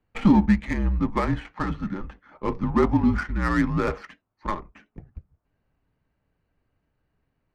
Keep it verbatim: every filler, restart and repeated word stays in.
also became the vice president of the Revolutionary Left Front.